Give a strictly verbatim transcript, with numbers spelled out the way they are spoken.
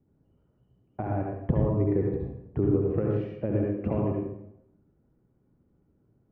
Add tourniquet to the fresh electronic